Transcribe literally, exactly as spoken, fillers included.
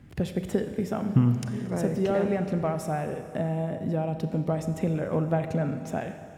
perspektiv liksom. Mm. Så att jag vill egentligen bara så här, eh, göra typ en Bryson Tiller och verkligen så här,